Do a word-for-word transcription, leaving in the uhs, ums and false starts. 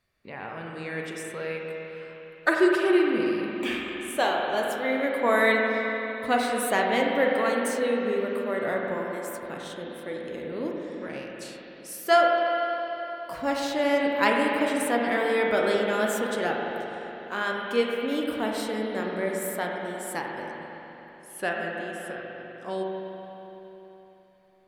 Yeah, and we are just like, are you kidding me? So let's re-record question seven. We're going to re-record our bonus question for you. Right. So, question, I did question seven earlier, but like, you know, let's switch it up. Um, give me question number seventy-seven. seventy-seven. Oh.